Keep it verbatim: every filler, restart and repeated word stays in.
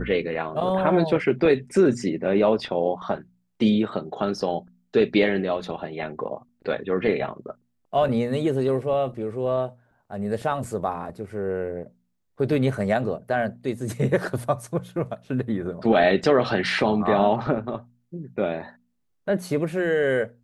这个样子，哦、他们就是对自己的要求很低很宽松，对别人的要求很严格，对，就是这个样子。哦，你的意思就是说，比如说啊，你的上司吧，就是会对你很严格，但是对自己也很放松，是吧？是这意思吗？对，就是很双标，啊，对。那岂不是？